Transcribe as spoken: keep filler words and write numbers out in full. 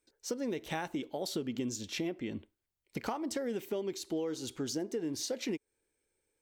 something that Kathy also begins to champion. The commentary the film explores is presented in such an